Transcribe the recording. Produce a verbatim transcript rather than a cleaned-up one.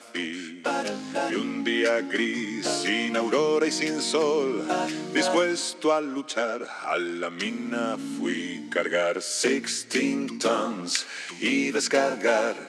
Y un día gris, sin aurora y sin sol, dispuesto a luchar, a la mina fui. Cargar sixteen tons y descargar